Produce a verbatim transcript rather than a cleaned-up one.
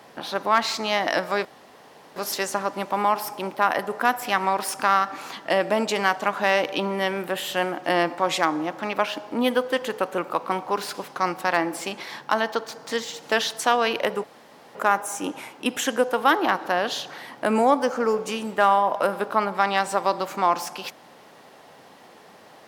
że właśnie w województwie zachodniopomorskim ta edukacja morska będzie na trochę innym, wyższym poziomie, ponieważ nie dotyczy to tylko konkursów, konferencji, ale to dotyczy też całej edukacji i przygotowania też młodych ludzi do wykonywania zawodów morskich.